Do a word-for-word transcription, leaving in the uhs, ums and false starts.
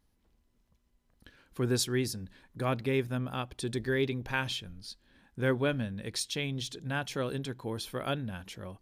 For this reason, God gave them up to degrading passions. Their women exchanged natural intercourse for unnatural,